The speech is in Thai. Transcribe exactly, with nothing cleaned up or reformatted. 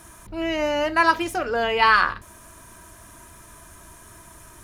เออน่ารักที่สุดเลยอ่ะ